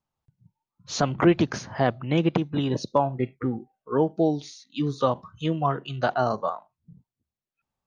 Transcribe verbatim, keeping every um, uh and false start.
Some critics have negatively responded to RuPaul's use of humor in the album.